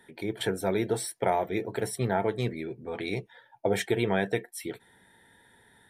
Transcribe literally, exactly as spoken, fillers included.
Majetky převzaly do správy okresní národní výbory a veškerý majetek církve.